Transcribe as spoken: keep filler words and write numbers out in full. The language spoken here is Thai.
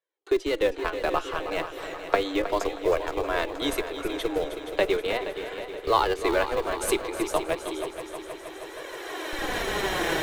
เพื่อที่จะเดินทางแต่ละครั้งเนี่ยไปเยอะพอสมควรครับประมาณยี่สิบถึงครึ่งชั่วโมงแต่เดี๋ยวนี้เราอาจจะเสียเวลาแค่ประมาณสิบถึงสิบสองนาที